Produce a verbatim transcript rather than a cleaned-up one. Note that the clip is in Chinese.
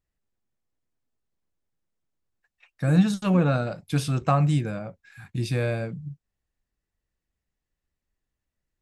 可能就是为了就是当地的一些